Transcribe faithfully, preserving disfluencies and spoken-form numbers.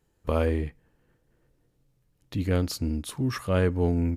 bei die ganzen Zuschreibungen,